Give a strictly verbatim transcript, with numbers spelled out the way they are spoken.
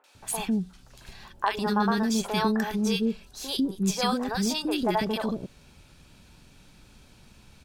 せん。ありのままの自然を感じ、非日常を楽しんでいただけを。